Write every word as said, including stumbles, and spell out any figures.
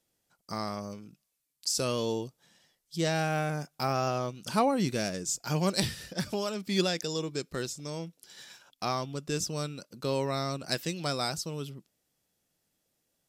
Um, so yeah. Um, how are you guys? I want I want to be like a little bit personal. Um, with this one go around, I think my last one was